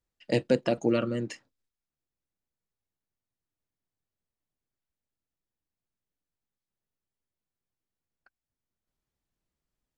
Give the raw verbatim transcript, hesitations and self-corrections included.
espectacularmente.